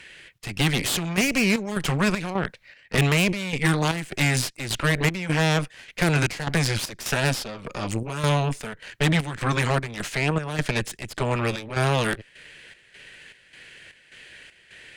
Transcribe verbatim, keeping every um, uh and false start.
to give you. So maybe you worked really hard, and maybe your life is, is great. Maybe you have kind of the trappings of success of, of wealth, or maybe you've worked really hard in your family life and it's it's going really well, or